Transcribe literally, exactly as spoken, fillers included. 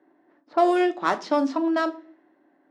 서울, 과천, 성남